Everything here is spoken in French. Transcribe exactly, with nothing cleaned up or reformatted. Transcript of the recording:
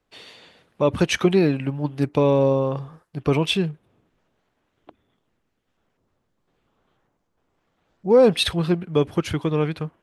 Bah, après, tu connais, le monde n'est pas n'est pas gentil. Ouais, une petite contrib- Bah, pourquoi tu fais quoi dans la vie, toi?